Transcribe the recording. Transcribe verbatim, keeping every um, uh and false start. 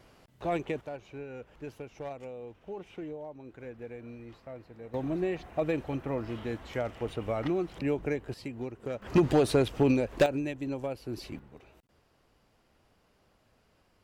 Că ancheta își desfășoară cursul, eu am încredere în instanțele românești, avem control judiciar, pot să vă anunț. Eu cred că sigur că nu pot să spun, dar nevinovat sunt sigur.